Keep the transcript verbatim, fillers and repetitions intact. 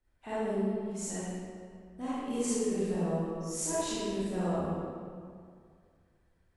"Helen," he said, "that is a good fellow, such a good fellow."